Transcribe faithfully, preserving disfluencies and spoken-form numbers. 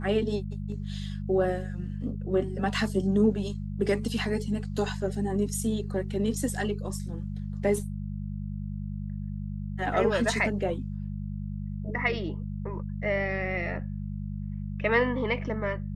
عالي و... والمتحف النوبي بجد في حاجات هناك تحفة. فأنا نفسي كان نفسي أسألك أصلا، كنت عايزة أروح ايوه، ده الشتاء حقيقي، الجاي. ده حقيقي. آه كمان هناك لما